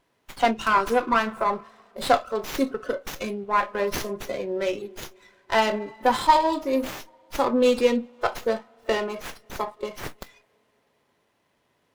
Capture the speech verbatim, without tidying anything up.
ten pounds. I got mine from a shop called Supercuts in White Rose Centre in Leeds. Um, the hold is sort of medium, that's the firmest, softest.